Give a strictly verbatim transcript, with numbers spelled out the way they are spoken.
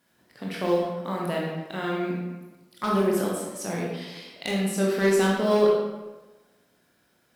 control on them, um, on the results, sorry. And so, for example,